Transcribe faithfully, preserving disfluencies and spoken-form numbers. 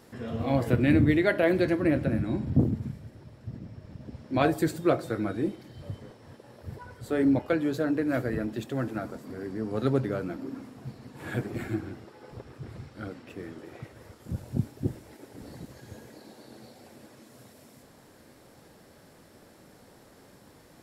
Sir నేను విడిగా time దొరికినప్పుడు నేను వెళ్తాను. నేను మాది సిక్స్త్ బ్లాక్ సార్ మాది. సో ఈ మొక్కలు చూసారంటే నాకు అది ఎంత ఇష్టం అంటే నాకు అసలు ఇది వదలబుద్ధి కాదు నాకు అది. ఓకే అండి.